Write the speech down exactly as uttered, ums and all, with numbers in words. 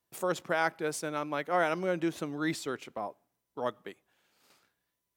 first practice, and I'm like, all right, I'm going to do some research about rugby.